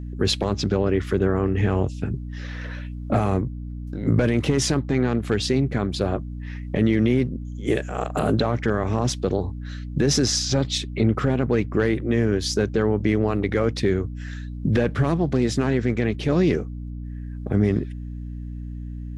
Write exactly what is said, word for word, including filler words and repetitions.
responsibility for their own health. And, um, but in case something unforeseen comes up and you need a doctor or a hospital, this is such incredibly great news that there will be one to go to that probably is not even going to kill you. I mean,